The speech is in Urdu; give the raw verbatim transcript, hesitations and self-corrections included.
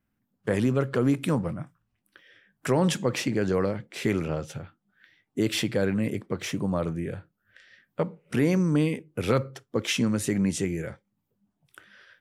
پہلی بار کوی کیوں بنا؟ ٹرونچ پکشی کا جوڑا کھیل رہا تھا، ایک شکاری نے ایک پکشی کو مار دیا، اب پریم میں رت پکشیوں میں سے ایک نیچے گرا،